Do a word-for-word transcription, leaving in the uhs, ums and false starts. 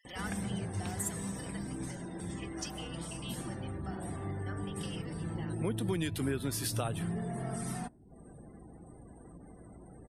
Muito bonito mesmo esse estádio.